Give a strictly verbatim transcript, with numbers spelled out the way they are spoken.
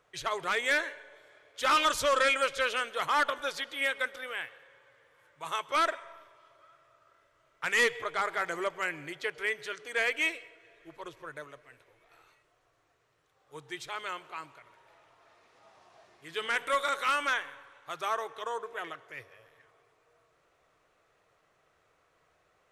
दिशा उठाई है। चार सौ रेलवे स्टेशन जो हार्ट ऑफ द सिटी है कंट्री में, वहां पर अनेक प्रकार का डेवलपमेंट, नीचे ट्रेन चलती रहेगी, ऊपर उस पर डेवलपमेंट होगा। उस दिशा में हम काम कर रहे हैं। ये जो मेट्रो का काम है, हजारों करोड़ रुपया लगते हैं।